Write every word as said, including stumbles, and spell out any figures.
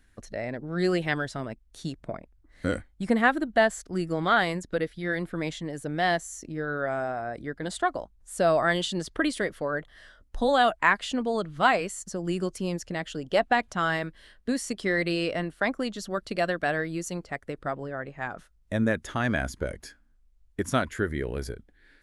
today, and it really hammers home a key point. Yeah. You can have the best legal minds, but if your information is a mess, you're uh, you're going to struggle. So our mission is pretty straightforward. Pull out actionable advice so legal teams can actually get back time, boost security, and frankly, just work together better using tech they probably already have. And that time aspect, it's not trivial, is it?